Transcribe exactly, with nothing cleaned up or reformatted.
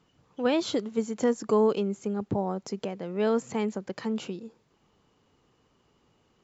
Where should visitors go in Singapore to get a real sense of the country?